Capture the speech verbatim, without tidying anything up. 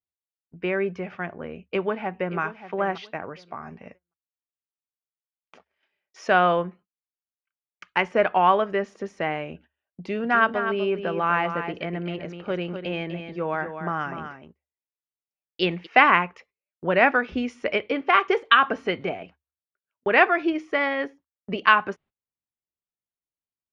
very differently. It would have been my flesh that responded. So I said all of this to say, do not believe the lies that the enemy is putting in your mind. In fact, whatever he said, in fact, it's opposite day. Whatever he says, the opposite.